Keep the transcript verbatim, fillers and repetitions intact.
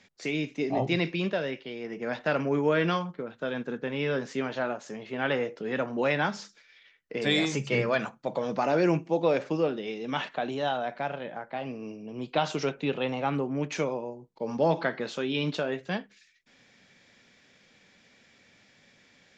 Sí, tiene, Oh, tiene pinta de que, de que va a estar muy bueno, que va a estar entretenido. Encima ya las semifinales estuvieron buenas. Eh, sí, así que sí. bueno, po- como para ver un poco de fútbol de, de más calidad. Acá, re- acá en, en mi caso yo estoy renegando mucho con Boca, que soy hincha, ¿viste?